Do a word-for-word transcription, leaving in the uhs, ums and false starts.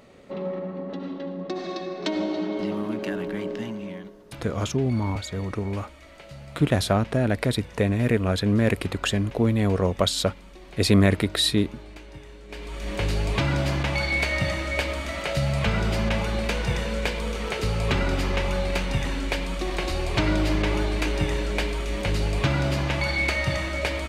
Tyttö asuu maaseudulla. Kylä saa täällä käsitteenä erilaisen merkityksen kuin Euroopassa. Esimerkiksi